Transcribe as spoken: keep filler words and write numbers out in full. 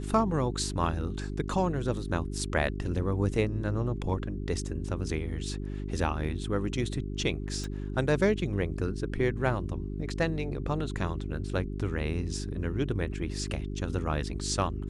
Farmer Oak smiled. The corners of his mouth spread till they were within an unimportant distance of his ears. His eyes were reduced to chinks, and diverging wrinkles appeared round them, extending upon his countenance like the rays in a rudimentary sketch of the rising sun.